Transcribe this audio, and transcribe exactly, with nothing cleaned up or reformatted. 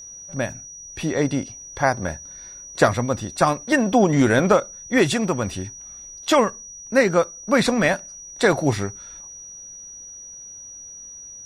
P A D Padman 讲什么问题？讲印度女人的月经的问题，就是那个卫生棉这个故事。